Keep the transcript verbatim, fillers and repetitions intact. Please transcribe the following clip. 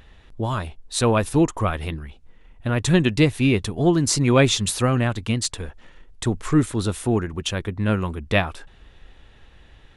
"Why, so I thought," cried Henry, and I turned a deaf ear to all insinuations thrown out against her, till proof was afforded which I could no longer doubt.